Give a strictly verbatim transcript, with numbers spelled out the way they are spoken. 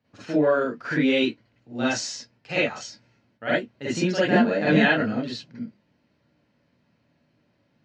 for create less chaos, right? It seems like that way. I mean, I don't know, just